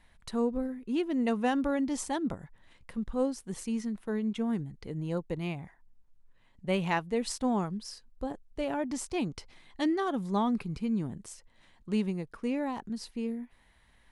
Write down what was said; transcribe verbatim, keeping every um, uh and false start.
October, even November and December compose the season for enjoyment in the open air. They have their storms, but they are distinct and not of long continuance, leaving a clear atmosphere